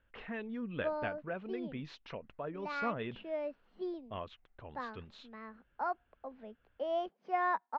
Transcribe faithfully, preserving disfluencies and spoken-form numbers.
Can you let that ravening beast trot by your side? Asked Constance.